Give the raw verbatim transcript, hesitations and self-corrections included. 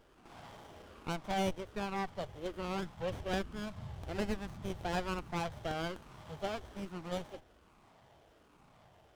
I'm trying to get done off the Bluegrass Bushwhacker. I'm going to give this ski five out of five stars. The dog skis are really